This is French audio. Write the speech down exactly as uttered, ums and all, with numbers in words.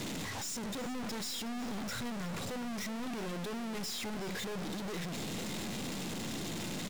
Cette augmentation entraîne un prolongement de la domination des clubs ibériens.